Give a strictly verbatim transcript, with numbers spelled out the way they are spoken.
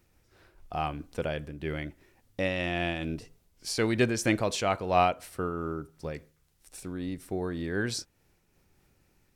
um, that I had been doing. And so we did this thing called Chocolat for like three, four years.